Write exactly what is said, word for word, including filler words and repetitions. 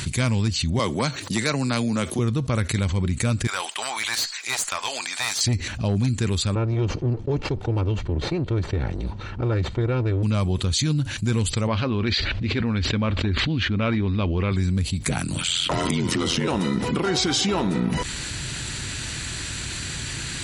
mexicano de Chihuahua llegaron a un acuerdo para que la fabricante de automóviles estadounidense aumente los salarios un ocho coma dos por ciento este año, a la espera de una votación de los trabajadores, dijeron este martes funcionarios laborales mexicanos. Inflación, recesión.